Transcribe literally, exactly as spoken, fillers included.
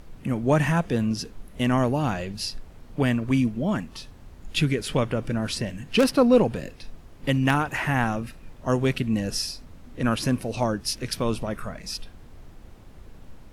you know, what happens in our lives when we want to get swept up in our sin just a little bit and not have our wickedness in our sinful hearts exposed by Christ.